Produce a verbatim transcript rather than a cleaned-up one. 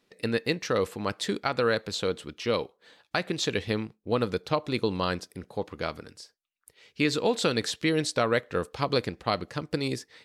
In the intro for my two other episodes with Joe, I consider him one of the top legal minds in corporate governance. He is also an experienced director of public and private companies